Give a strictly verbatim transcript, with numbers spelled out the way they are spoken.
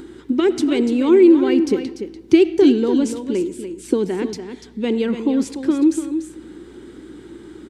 But when you're invited, take the lowest place so that when your host comes,